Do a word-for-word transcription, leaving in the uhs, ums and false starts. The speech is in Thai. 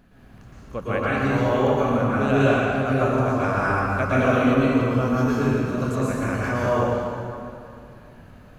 กฎหมายที่เขากำหนดมาเพื่อที่เราต้องปฏิบัติตามและตอนนี้เราไม่มีคนมากขึ้นต้องสร้างสถานการณ์เข้า